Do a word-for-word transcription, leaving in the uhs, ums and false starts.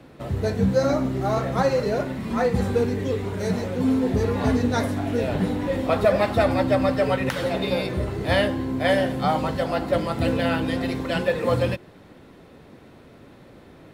Dan juga uh, air ya, air is very good, very good, very very nice. Yeah. Macam-macam, macam-macam ada dekat sini. Eh, eh, uh, macam-macam makanan yang jadi kepada anda di luar sana.